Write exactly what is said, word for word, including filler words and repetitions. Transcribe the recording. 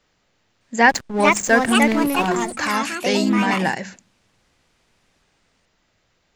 That was certainly a tough day in my life.